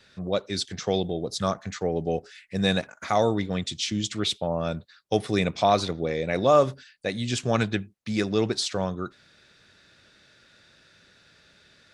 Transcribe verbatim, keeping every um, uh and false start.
what is controllable, what's not controllable, and then how are we going to choose to respond, hopefully in a positive way. And I love that you just wanted to be a little bit stronger.